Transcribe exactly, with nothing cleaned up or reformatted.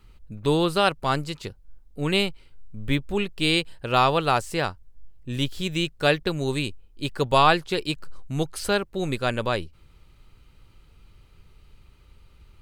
दो ज्हार पंज च, उ'नें विपुल के. रावल आसेआ लिखी दी कल्ट मूवी इकबाल च इक मुखसर भूमिका नभाई।